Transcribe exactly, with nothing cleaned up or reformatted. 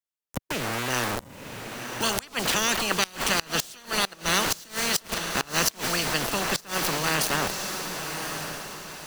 Well, we've been talking about uh, the Sermon on the Mount series. Uh, that's what we've been focused on for the last hour.